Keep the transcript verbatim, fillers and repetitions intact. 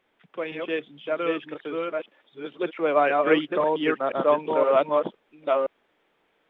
playing Jason Shadows, because there's, there's literally like three chords in that song that are endless. So